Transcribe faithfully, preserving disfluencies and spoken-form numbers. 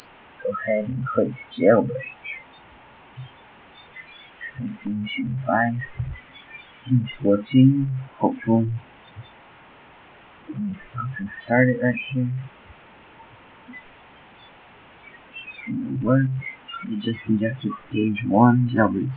go ahead and click jailbreak. Everything should be fine. It's working, hopefully. I'm gonna start it right here. And it works. We just injected page one jailbreak